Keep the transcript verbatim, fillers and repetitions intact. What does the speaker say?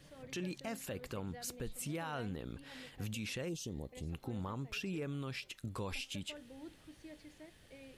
czyli efektom specjalnym. W dzisiejszym odcinku mam przyjemność gościć